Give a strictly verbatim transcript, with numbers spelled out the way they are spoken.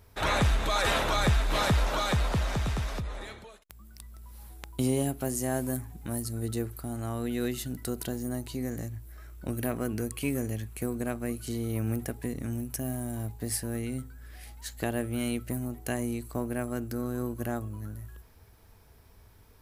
E aí rapaziada, mais um vídeo pro canal. E hoje eu tô trazendo aqui, galera, o gravador aqui, galera, que eu gravo aí, que muita, muita pessoa aí, os caras vinham aí perguntar aí qual gravador eu gravo, galera.